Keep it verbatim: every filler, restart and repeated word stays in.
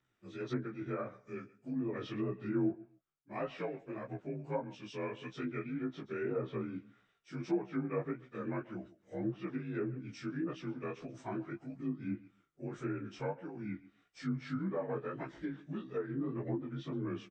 Altså jeg tænker, det her øh, guld og isoleret, det er jo meget sjovt, men apropos hukommelse, så, så tænker jeg lige lidt tilbage. Altså i tyve toogtyve, der fik Danmark jo bronze V M. I tyve enogtyve, der tog Frankrig guldet i O L i Tokyo. I tyve tyve, der var Danmark helt ud af indledende runde, ligesom